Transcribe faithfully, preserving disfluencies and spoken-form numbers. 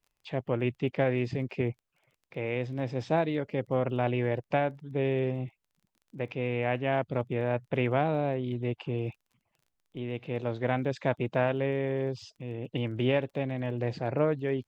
Mucha política dicen que, que es necesario que por la libertad de, de que haya propiedad privada y de que, y de que los grandes capitales eh, invierten en el desarrollo y